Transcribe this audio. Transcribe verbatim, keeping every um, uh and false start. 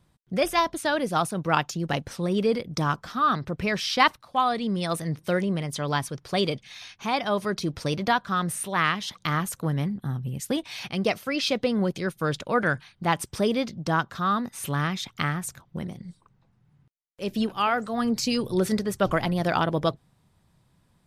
This episode is also brought to you by Plated dot com. Prepare chef-quality meals in thirty minutes or less with Plated. Head over to Plated dot com slash ask women, obviously, and get free shipping with your first order. That's Plated dot com slash ask women. If you are going to listen to this book or any other Audible book,